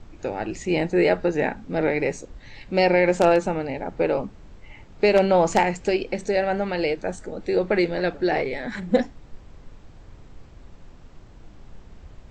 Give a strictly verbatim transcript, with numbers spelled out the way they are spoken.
Al siguiente día pues ya me regreso. Me he regresado de esa manera, pero, pero no, o sea, estoy, estoy armando maletas, como te digo, para irme a la playa.